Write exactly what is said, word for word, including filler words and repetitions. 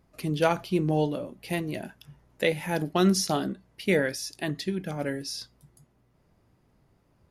Kinjaki Molo, Kenya; they had one son, Pierce, and two daughters.